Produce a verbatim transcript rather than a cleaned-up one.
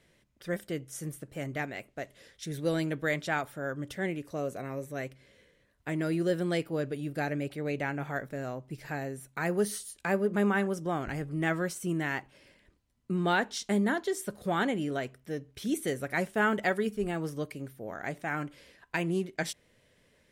thrifted since the pandemic, but she was willing to branch out for maternity clothes. And I was like, I know you live in Lakewood, but you've got to make your way down to Hartville, because I was, I would, my mind was blown. I have never seen that much, and not just the quantity, like the pieces. Like I found everything I was looking for. I found I need a